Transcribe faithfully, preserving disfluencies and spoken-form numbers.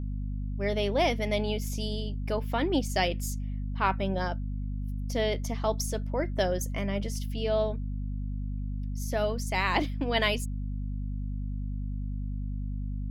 where they live. And then you see GoFundMe sites popping up to, to help support those. And I just feel so sad when I